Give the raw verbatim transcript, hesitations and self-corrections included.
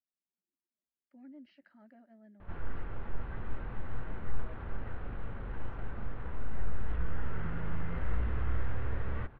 Born in Chicago, Illinois.